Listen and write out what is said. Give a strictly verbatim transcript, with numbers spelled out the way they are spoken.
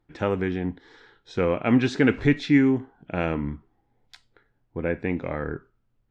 television. So I'm just going to pitch you um, what I think are